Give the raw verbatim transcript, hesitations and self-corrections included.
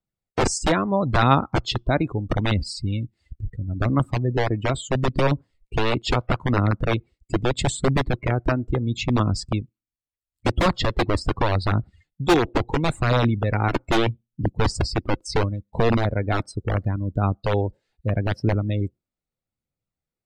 Passiamo da accettare i compromessi, perché una donna fa vedere già subito che chatta con altri, ti dice subito che ha tanti amici maschi, e tu accetti questa cosa, dopo come fai a liberarti di questa situazione? Come il ragazzo qua che ha notato, il ragazzo della mail?